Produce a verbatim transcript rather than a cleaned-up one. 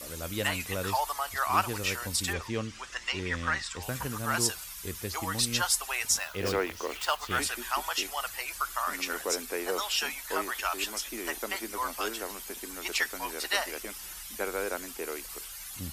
de la vía Nanclares, experiencias de reconciliación, eh, están generando eh, testimonios heroicos. Sí. Sí, sí, sí, sí. El número cuarenta y dos. Hoy hemos ido y estamos viendo con ustedes algunos testimonios de personas de reconciliación verdaderamente heroicos.